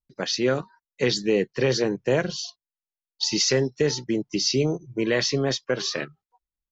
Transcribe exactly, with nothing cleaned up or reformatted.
participació és de tres enters sis-centes vint-i-cinc mil·lèsimes per cent.